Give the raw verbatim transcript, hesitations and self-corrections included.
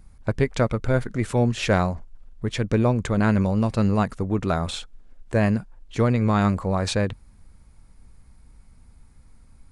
I picked up a perfectly formed shell, which had belonged to an animal not unlike the woodlouse. Then, joining my uncle, I said,